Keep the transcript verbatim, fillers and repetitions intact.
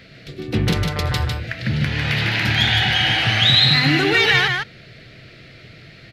And the winner